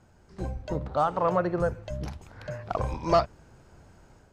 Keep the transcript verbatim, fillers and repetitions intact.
കാട്ടറ മടിക്കുന്ന